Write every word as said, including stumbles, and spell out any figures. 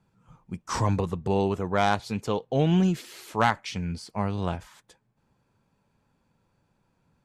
We crumble the bowl with a rasp until only fractions are left.